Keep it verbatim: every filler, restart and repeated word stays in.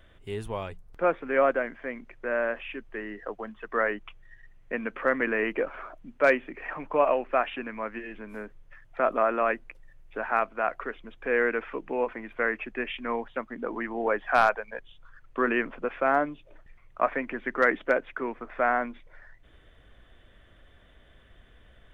Here's why. Personally, I don't think there should be a winter break in the Premier League. Basically, I'm quite old-fashioned in my views, and the fact that I like to have that Christmas period of football, I think it's very traditional, something that we've always had, and it's brilliant for the fans. I think it's a great spectacle for fans.